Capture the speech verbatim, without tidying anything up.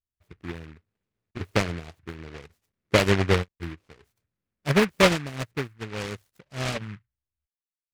at the end with Venomoth being the worst. Brother, we'll go for you first. I think Venomoth is the worst. Um,